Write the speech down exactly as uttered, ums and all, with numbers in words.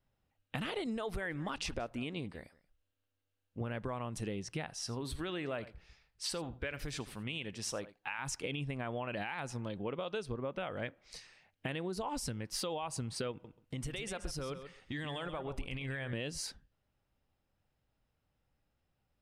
And I didn't know very much about the Enneagram when I brought on today's guest. So it was really like so beneficial for me to just like ask anything I wanted to ask. I'm like, what about this? What about that? Right. And it was awesome. It's so awesome. So in today's, today's episode, episode, you're going to learn about what the Enneagram is,